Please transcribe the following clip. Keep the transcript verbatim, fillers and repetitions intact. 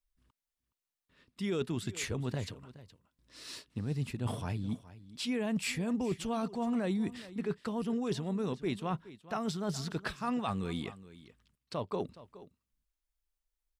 第二度是全部带走了。你们一定觉得怀疑，既然全部抓光了，因为那个高中为什么没有被抓？当时他只是个康王而已、啊，照够。